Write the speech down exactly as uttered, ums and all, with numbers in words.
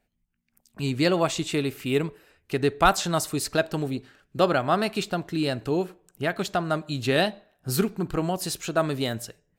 I wielu właścicieli firm, kiedy patrzy na swój sklep, to mówi, dobra, mamy jakichś tam klientów, jakoś tam nam idzie, zróbmy promocję, sprzedamy więcej.